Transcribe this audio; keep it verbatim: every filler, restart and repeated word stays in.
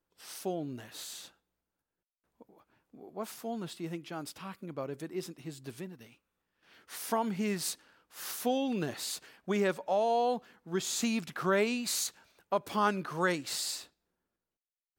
fullness. What fullness do you think John's talking about if it isn't his divinity? From his fullness, we have all received grace upon grace.